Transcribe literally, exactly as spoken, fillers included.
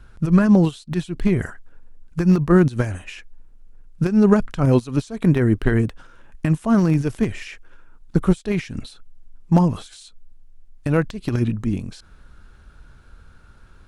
The mammals disappear. Then the birds vanish. Then the reptiles of the secondary period, and finally the fish, the crustaceans, mollusks, and articulated beings.